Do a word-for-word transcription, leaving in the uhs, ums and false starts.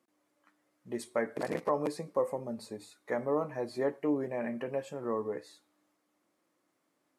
Despite many promising performances, Cameron has yet to win an international road race.